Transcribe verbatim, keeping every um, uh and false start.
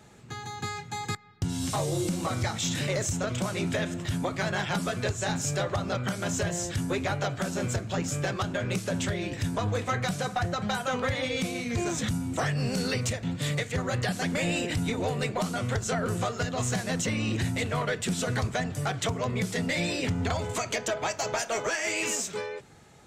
Oh my gosh, it's the twenty-fifth. We're gonna have a disaster on the premises. We got the presents and placed them underneath the tree, but we forgot to buy the batteries. Friendly tip, if you're a dad like me, you only wanna preserve a little sanity in order to circumvent a total mutiny. Don't forget to buy the batteries.